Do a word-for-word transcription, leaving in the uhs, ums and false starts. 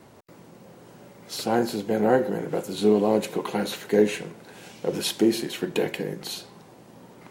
Science has been arguing about the zoological classification of the species for decades.